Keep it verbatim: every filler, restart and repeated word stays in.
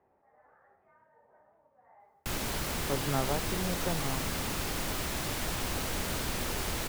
Познавательный канал.